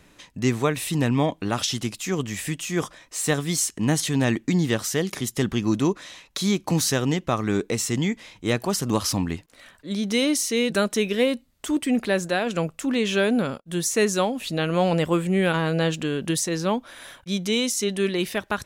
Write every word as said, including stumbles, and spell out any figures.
dévoile finalement l'architecture du futur service national universel, Christelle Brigodeau, qui est concernée par le S N U et à quoi ça doit ressembler. L'idée, c'est d'intégrer toute une classe d'âge, donc tous les jeunes de seize ans, finalement on est revenu à un âge de, de seize ans. L'idée c'est de les faire partie